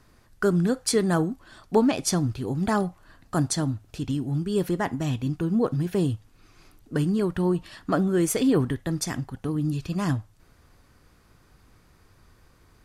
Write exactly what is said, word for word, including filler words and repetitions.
Cơm nước chưa nấu, bố mẹ chồng thì ốm đau, còn chồng thì đi uống bia với bạn bè đến tối muộn mới về. Bấy nhiêu thôi, mọi người sẽ hiểu được tâm trạng của tôi như thế nào.